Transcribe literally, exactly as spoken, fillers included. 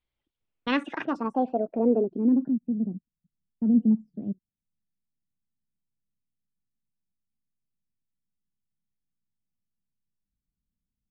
انا الصيف احلى عشان اسافر والكلام ده، لكن انا بكره الصيف بجد. طب انت نفس السؤال؟